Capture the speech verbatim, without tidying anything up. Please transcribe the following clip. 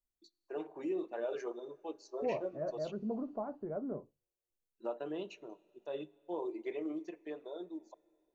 tranquilo, tá ligado? Jogando, pô, deslanchando. Pô, é, é pra ser uma grupo fácil, tá ligado, meu? Exatamente, meu. E tá aí, pô, Grêmio e Inter penando,